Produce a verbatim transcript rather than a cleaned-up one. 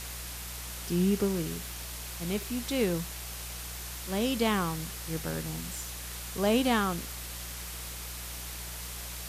Do you believe? And if you do, lay down your burdens. Lay down